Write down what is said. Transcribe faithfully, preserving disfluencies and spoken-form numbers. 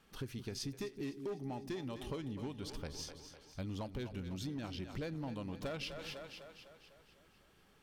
notre efficacité et augmenter notre niveau de stress. Elle nous empêche de nous immerger pleinement dans nos tâches